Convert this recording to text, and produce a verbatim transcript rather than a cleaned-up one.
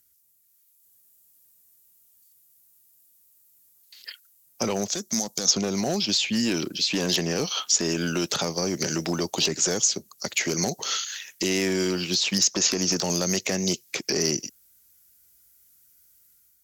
Alors en fait, moi personnellement, je suis, euh, je suis ingénieur. C'est le travail, bien, le boulot que j'exerce actuellement. Et euh, je suis spécialisé dans la mécanique et